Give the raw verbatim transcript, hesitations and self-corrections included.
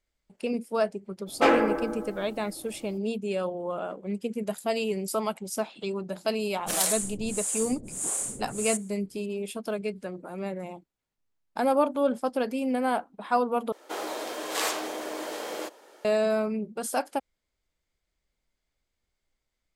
تتحكمي في وقتك وتوصلي انك انت تبعدي عن السوشيال ميديا و... وانك انت تدخلي نظام اكل صحي وتدخلي عادات جديدة في يومك. لا بجد انت شاطرة جدا بأمانة يعني. انا برضو الفترة دي ان انا بحاول برضو، أم، بس اكتر